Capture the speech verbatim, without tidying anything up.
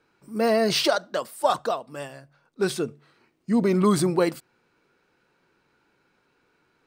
Man, shut the fuck up, man. Listen, you've been losing weight